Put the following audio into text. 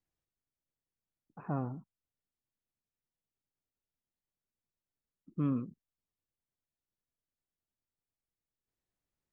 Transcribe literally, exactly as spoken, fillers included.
हाँ। हम्म।